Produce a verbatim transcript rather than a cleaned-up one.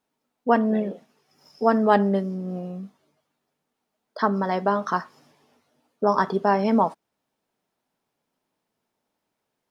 วัน วัน วันหนึ่ง ทำอะไรบ้างคะ? ลองอธิบายให้หมอ